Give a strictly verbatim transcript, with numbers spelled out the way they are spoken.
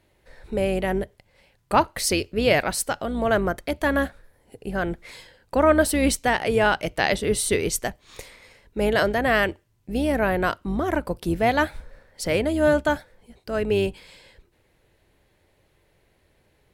Meidän kaksi vierasta on molemmat etänä ihan koronasyistä ja etäisyyssyistä. Meillä on tänään vieraina Marko Kivelä Seinäjoelta, toimii